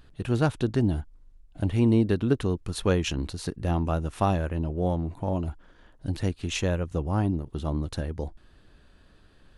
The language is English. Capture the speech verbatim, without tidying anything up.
It was after dinner, and he needed little persuasion to sit down by the fire in a warm corner and take his share of the wine that was on the table.